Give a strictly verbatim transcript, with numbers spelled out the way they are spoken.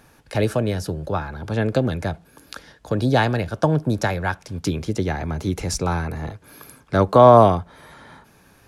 แคลิฟอร์เนียสูงกว่านะเพราะฉะนั้นก็เหมือนกับคนที่ย้ายมาเนี่ยก็ต้องมีใจรักจริงๆที่จะย้ายมาที่ Tesla นะฮะแล้วก็